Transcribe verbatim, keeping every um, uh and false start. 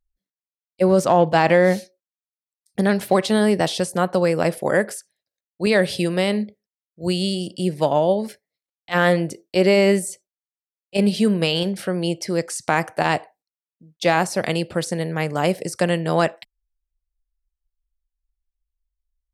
it was all better. And unfortunately, that's just not the way life works. We are human. We evolve. And it is inhumane for me to expect that Jess or any person in my life is going to know it